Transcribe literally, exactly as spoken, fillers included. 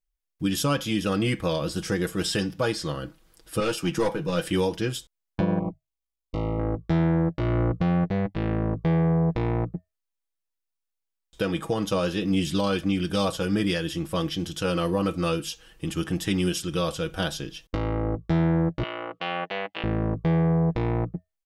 We decide to use our new part as the trigger for a synth bass line. First we drop it by a few octaves. Then we quantize it and use Live's new legato MIDI editing function to turn our run of notes into a continuous legato passage.